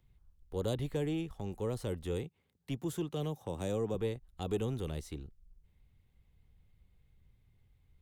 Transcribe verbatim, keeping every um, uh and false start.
পদাধিকাৰী শংকৰাচাৰ্যই টিপু চুলতানক সহায়ৰ বাবে আবেদন জনাইছিল।